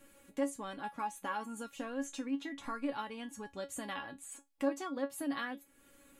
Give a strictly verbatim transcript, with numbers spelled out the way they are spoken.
This one across thousands of shows to reach your target audience with Libsyn Ads. Go to Libsyn Ads.